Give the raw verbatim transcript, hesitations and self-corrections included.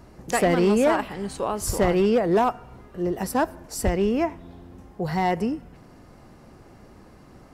دائما نصائح انه سؤال سؤال سريع، لا للاسف سريع وهادي